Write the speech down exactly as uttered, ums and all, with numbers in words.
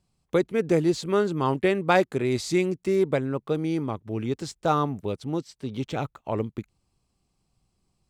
پٔتمہِ دٔہلِس منٛز mountain bike racing تہِ بین الاقوٲمی مقبولیتَس تام وٲژمٕژ تہٕ یہِ چھِ اکھ اولمپک